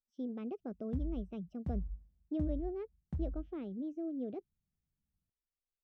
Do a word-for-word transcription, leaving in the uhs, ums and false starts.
chìm bán đất vào tối những ngày rảnh trong tuần. Nhiều người ngơ ngác, liệu có phải Mizu nhiều đất